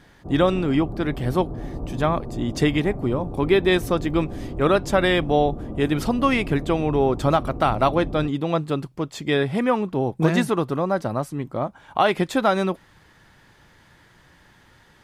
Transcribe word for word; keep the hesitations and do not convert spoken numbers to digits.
이런 의혹들을 계속 주장 제기를 했고요. 거기에 대해서 지금 여러 차례 뭐 예를 들면 선도위의 결정으로 전학 갔다라고 했던 이동관 전 특보 측의 해명도 거짓으로 네. 드러나지 않았습니까? 아예 개최도 안 해놓고